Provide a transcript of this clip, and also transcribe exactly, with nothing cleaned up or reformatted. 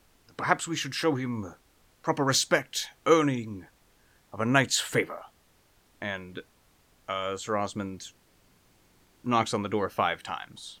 Perhaps we should show him proper respect, earning of a knight's favor. And uh, Sir Osmond knocks on the door five times.